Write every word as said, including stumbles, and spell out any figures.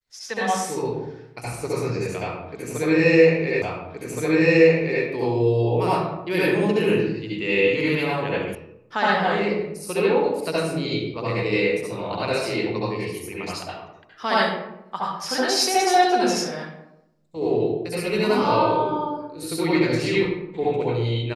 知ってます。そう。あ、そうご存知ですか。えっと、それで、えっと、えっと、それで、えっと、まあ、いわゆるモデルで有名なオペラです。はいはい。で、それをふたつに分けて、その、新しい音楽劇作りました。はい。あ、それ指定されたんですね。そう。で、それでなんか、すごいなんか自由奔放に